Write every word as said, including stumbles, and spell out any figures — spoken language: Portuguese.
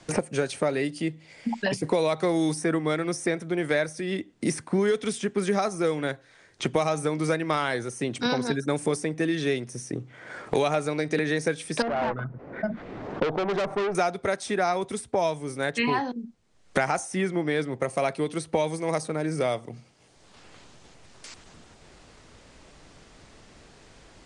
já te falei que isso coloca o ser humano no centro do universo e exclui outros tipos de razão, né? Tipo a razão dos animais, assim, tipo, uhum. como se eles não fossem inteligentes, assim. Ou a razão da inteligência artificial, né? Ou como já foi usado pra tirar outros povos, né? Tipo, é. pra racismo mesmo, pra falar que outros povos não racionalizavam.